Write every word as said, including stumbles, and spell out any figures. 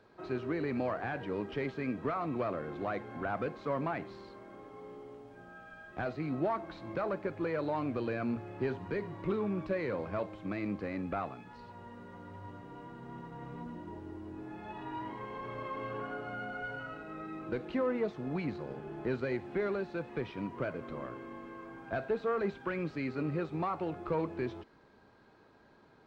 is really more agile chasing ground dwellers like rabbits or mice. As he walks delicately along the limb, his big plume tail helps maintain balance. The curious weasel is a fearless, efficient predator. At this early spring season, his mottled coat is